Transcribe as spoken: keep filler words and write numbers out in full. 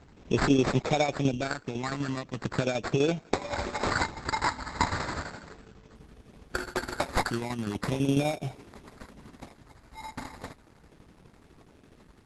You see there's some cutouts in the back. We'll line them up with the cutouts here. Screw on the retaining nut.